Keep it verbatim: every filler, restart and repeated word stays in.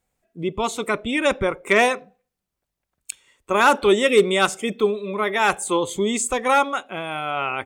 vi posso capire perché, tra l'altro ieri mi ha scritto un, un ragazzo su Instagram eh,